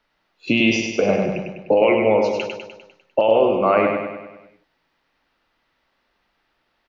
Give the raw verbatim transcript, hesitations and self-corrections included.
She spent almost all night